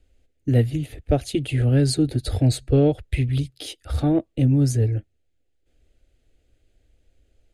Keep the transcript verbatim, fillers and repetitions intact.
La ville fait partie du réseau de transport public Rhin et Moselle.